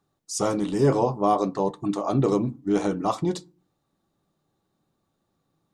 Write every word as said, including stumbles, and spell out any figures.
Seine Lehrer waren dort unter anderem Wilhelm Lachnit